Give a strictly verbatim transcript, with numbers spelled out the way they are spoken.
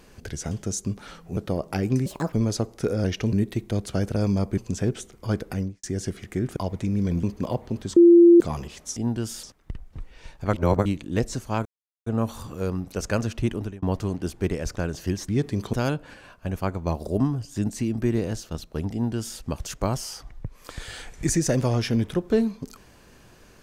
interessantesten und da eigentlich auch, wenn man sagt, eine Stunde nötig, da zwei, drei Mal bilden selbst halt eigentlich sehr, sehr viel Geld, aber die nehmen unten ab und das gar nichts. In das, aber die letzte Frage noch, das Ganze steht unter dem Motto des B D S Kleines Filz. Wir, den Kontal. Eine Frage, warum sind Sie im B D S? Was bringt Ihnen das? Macht es Spaß? Es ist einfach eine schöne Truppe.